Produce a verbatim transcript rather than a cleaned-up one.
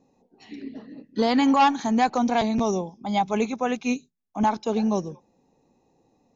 Lehenengoan jendeak kontra egingo du, baina poliki-poliki onartu egingo du.